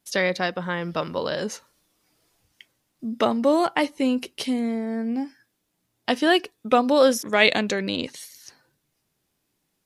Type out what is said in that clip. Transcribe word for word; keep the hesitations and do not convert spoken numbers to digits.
stereotype behind Bumble is? Bumble, I think, can... I feel like Bumble is right underneath